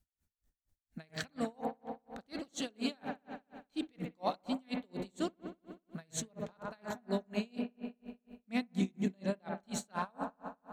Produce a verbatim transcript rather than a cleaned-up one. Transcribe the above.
ในคัดโลประเทศออสเตรเลียที่เป็นเกาะที่ใหญ่โตที่สุดในส่วนภาคใต้ของโลกนี้แม้ยืนอยู่ในระดับที่สาม